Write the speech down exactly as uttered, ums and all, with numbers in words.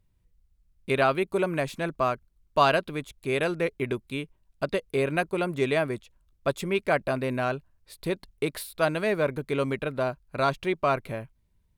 Eravikulam national park Bharat ਵਿੱਚ ਕੇਰਲ ਦੇ ਇਡੁੱਕੀ ਅਤੇ ਏਰਨਾਕੁਲਮ ਜ਼ਿਲ੍ਹਿਆਂ ਵਿੱਚ ਪੱਛਮੀ ਘਾਟਾਂ ਦੇ ਨਾਲ ਸਥਿਤ ਇੱਕ ਸਤੱਨਵੇਂ ਵਰਗ ਕਿਲੋਮੀਟਰ ਦਾ ਰਾਸ਼ਟਰੀ ਪਾਰਕ ਹੈ।